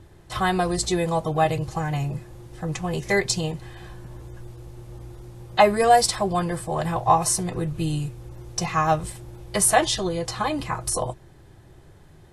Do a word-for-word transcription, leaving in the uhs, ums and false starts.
time I was doing all the wedding planning from twenty thirteen, I realized how wonderful and how awesome it would be to have essentially a time capsule.